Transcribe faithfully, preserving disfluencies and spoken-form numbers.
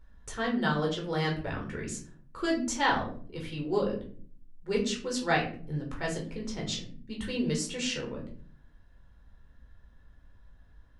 Time knowledge of land boundaries could tell, if he would, which was right in the present contention between Mister Sherwood